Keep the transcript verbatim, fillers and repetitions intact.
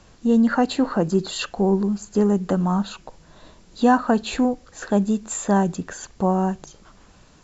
Я не хочу ходить в школу, сделать домашку. Я хочу сходить в садик, спать.